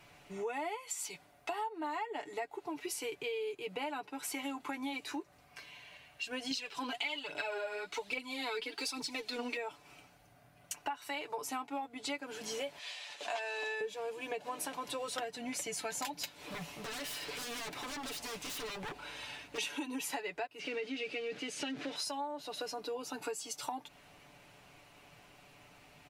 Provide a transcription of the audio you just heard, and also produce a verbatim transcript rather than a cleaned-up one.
Ouais, c'est pas mal. La coupe en plus est, est, est belle, un peu resserrée au poignet et tout. Je me dis je vais prendre elle euh, pour gagner euh, quelques centimètres de longueur. Parfait, bon c'est un peu hors budget comme je vous disais. Euh, J'aurais voulu mettre moins de cinquante euros sur la tenue, c'est soixante. Bon, bref, il y a un problème de fidélité chez Lambeau. Je ne le savais pas. Qu'est-ce qu'elle m'a dit? J'ai cagnoté cinq pour cent sur soixante euros, cinq fois six, trente.